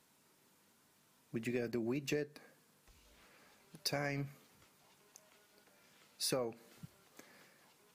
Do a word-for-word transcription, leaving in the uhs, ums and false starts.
we got the widget, the time. So